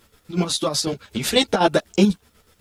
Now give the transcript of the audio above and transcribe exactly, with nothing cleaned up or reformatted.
numa situação enfrentada em